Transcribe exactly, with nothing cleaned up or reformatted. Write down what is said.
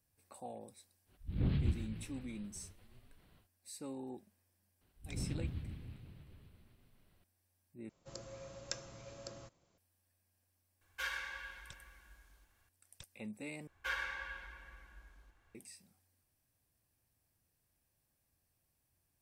because using two bins. So I select this and then